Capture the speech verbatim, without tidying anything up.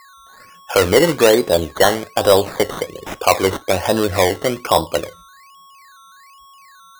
Her middle grade and young adult fiction is published by Henry Holt and Company.